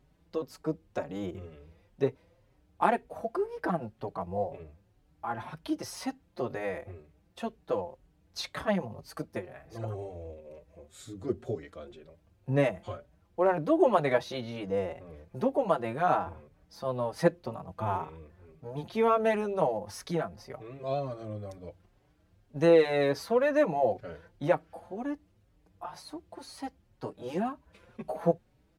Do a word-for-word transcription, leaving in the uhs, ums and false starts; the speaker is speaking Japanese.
ト作ったり、うん、であれ国技館とかも、うん、あれはっきり言ってセットでちょっと近いもの作ってるじゃないですか、うん、すごいぽい感じのねえ、はい、俺あれどこまでが シージー で、うん、どこまでがそのセットなのか、うん、見極めるの好きなんですよ、うん、ああなるほどなるほど。でそれでも、はい、いやこれあそこセットいやこ